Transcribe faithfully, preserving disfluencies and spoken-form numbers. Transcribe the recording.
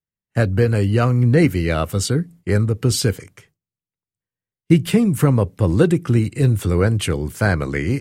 had been a young Navy officer in the Pacific. He came from a politically influential family